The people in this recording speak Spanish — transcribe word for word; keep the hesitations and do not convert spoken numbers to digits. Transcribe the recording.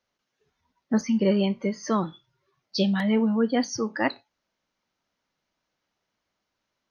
Los ingredientes son yema de huevo y azúcar,